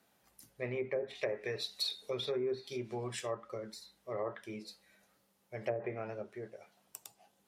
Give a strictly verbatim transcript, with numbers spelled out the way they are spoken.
Many touch typists also use keyboard shortcuts or hotkeys when typing on a computer.